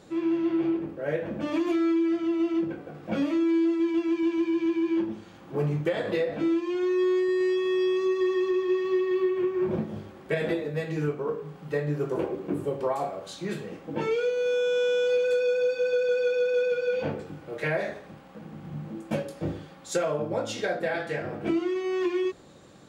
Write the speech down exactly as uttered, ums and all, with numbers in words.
right? When you bend it, bend it, and then do the then do the vibrato. Excuse me. Okay. So once you got that down,